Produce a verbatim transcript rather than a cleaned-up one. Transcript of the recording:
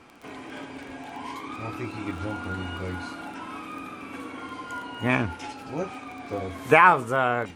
I don't think you can jump on these bikes. Yeah. What the? That was uh,